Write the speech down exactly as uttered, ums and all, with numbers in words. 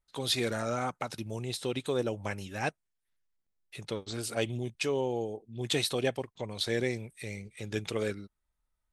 considerada patrimonio histórico de la humanidad. Entonces hay mucho, mucha historia por conocer en, en, en dentro del,